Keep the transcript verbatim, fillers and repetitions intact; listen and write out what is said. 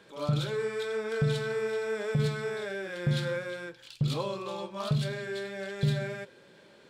Vale, Lolo Mane.